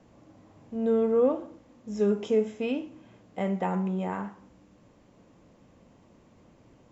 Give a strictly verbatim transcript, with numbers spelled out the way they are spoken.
Nurul Zulkifli and Damia